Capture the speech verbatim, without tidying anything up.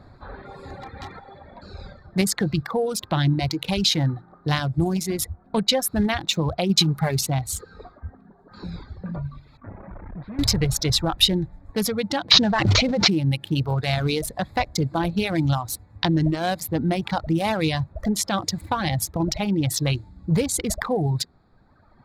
This could be caused by medication, loud noises, or just the natural aging process. Due to this disruption, there's a reduction of activity in the keyboard areas affected by hearing loss, and the nerves that make up the area can start to fire spontaneously. This is called